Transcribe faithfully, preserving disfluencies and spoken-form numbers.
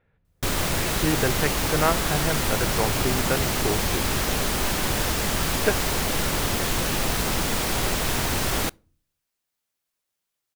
Bibeltexterna är hämtade från Bibeln tvåtusen.